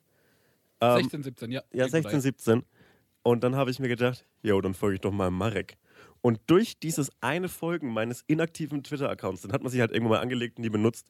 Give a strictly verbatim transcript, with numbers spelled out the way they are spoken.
Ähm, sechzehn, siebzehn, ja. Ja, sechzehn, siebzehn. Und dann habe ich mir gedacht, jo, dann folge ich doch mal Marek. Und durch dieses eine Folgen meines inaktiven Twitter-Accounts, den hat man sich halt irgendwann mal angelegt und nie benutzt,